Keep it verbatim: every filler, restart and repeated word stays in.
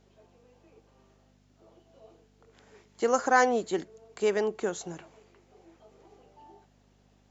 телохранитель кевин костнер